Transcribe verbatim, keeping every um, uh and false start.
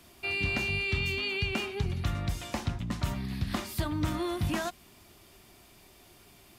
So move your